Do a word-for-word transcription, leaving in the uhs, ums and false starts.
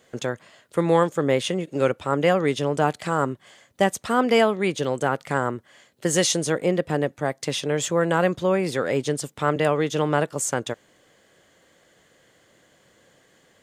For more information, you can go to palmdale regional dot com. That's palmdale regional dot com. Physicians are independent practitioners who are not employees or agents of Palmdale Regional Medical Center.